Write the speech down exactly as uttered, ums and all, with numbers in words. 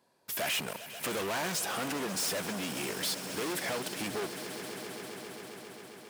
Professional. For the last one hundred seventy years, they've helped people